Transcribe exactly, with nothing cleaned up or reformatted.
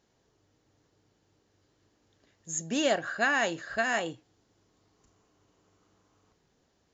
сбер хай хай